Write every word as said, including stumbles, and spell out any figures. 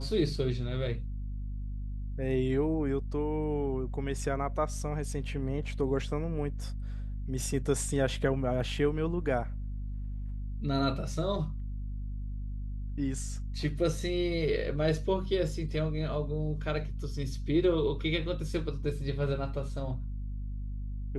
faço isso hoje, né, velho? É, eu, eu tô. Eu comecei a natação recentemente, tô gostando muito. Me sinto assim, acho que é o, achei o meu lugar. Na natação? Isso. Tipo assim, mas por que assim? Tem alguém, algum cara que tu se inspira? O que que aconteceu pra tu decidir fazer natação?